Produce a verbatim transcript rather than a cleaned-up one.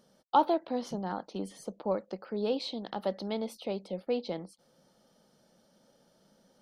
Other personalities support the creation of administrative regions.